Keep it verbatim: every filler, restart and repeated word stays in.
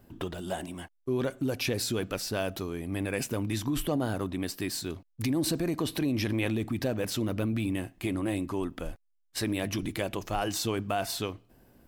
tutto dall'anima. Ora l'accesso è passato e me ne resta un disgusto amaro di me stesso, di non sapere costringermi all'equità verso una bambina che non è in colpa, se mi ha giudicato falso e basso.